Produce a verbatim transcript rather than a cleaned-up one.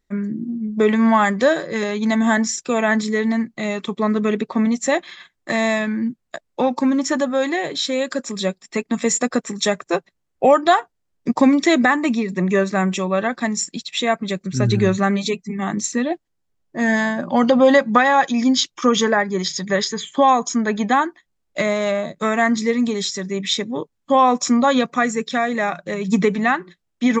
bölümü vardı. E, yine mühendislik öğrencilerinin e, toplandığı böyle bir komünite. E, O komünitede böyle şeye katılacaktı. Teknofest'e katılacaktı. Orada komüniteye ben de girdim gözlemci olarak. Hani hiçbir şey yapmayacaktım. Sadece Hmm. gözlemleyecektim mühendisleri. E, orada böyle bayağı ilginç projeler geliştirdiler. İşte su altında giden e, öğrencilerin geliştirdiği bir şey bu. Su altında yapay zeka ile e, gidebilen bir